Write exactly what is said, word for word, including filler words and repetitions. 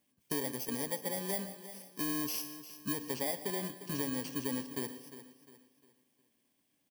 ténylegesen élvetelezzen, és jött az eltöröm tizennyolc tizenötkor.